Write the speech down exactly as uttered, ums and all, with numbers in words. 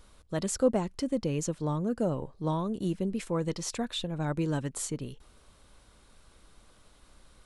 Let us go back to the days of long ago, long even before the destruction of our beloved city.